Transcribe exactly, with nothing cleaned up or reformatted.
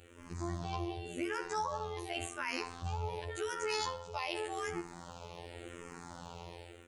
zero two six five two three five four